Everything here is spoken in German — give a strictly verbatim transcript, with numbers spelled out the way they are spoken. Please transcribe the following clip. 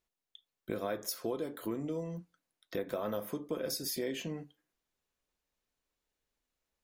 Bereits vor der Gründung der Ghana Football Association